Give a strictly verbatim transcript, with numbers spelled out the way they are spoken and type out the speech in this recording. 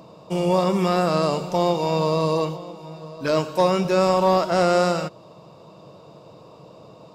وما طغى لقد رأى